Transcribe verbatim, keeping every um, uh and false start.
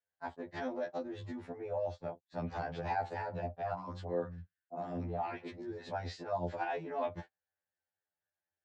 I have to kind of let others do for me also. Sometimes I have to have that balance where, um, you know, I can do this myself. I, you know,